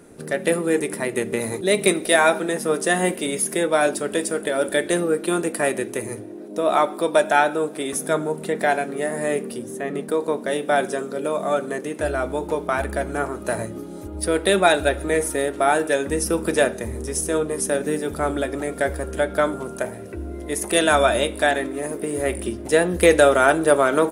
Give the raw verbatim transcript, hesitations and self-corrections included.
कटे हुए दिखाई देते हैं। लेकिन क्या आपने सोचा है कि इसके बाल छोटे छोटे और कटे हुए क्यों दिखाई देते हैं? तो आपको बता दूं कि इसका मुख्य कारण यह है कि सैनिकों को कई बार जंगलों और नदी तालाबों को पार करना होता है। छोटे बाल रखने से बाल जल्दी सूख जाते हैं, जिससे उन्हें सर्दी जुकाम लगने का खतरा कम होता है। इसके अलावा एक कारण यह भी है कि जंग के दौरान जवानों